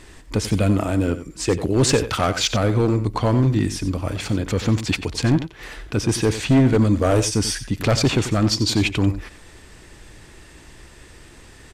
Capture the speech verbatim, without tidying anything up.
dass wir dann eine sehr große Ertragssteigerung bekommen, die ist im Bereich von etwa fünfzig Prozent. Das ist sehr viel, wenn man weiß, dass die klassische Pflanzenzüchtung